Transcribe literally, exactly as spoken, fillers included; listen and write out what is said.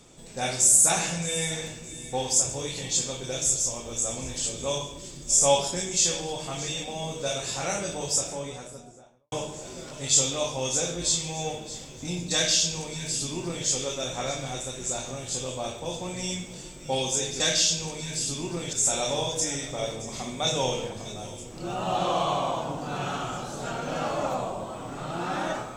در صحن با صفایی که انشاءالله به دست صاحب زمان انشاءالله ساخته میشه و همه ما در حرم با صفای حضرت زهرا انشاءالله حاضر بشیم و این جشن و این سرور رو انشاءالله در حرم حضرت زهرا انشاءالله برپا کنیم. باز جشن و این سرور رو صلوات بر محمد و آل محمد.